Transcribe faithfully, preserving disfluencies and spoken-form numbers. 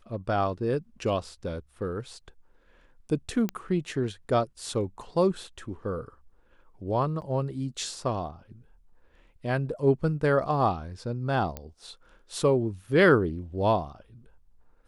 about it just at first. The two creatures got so close to her, one on each side, and opened their eyes and mouths so very wide,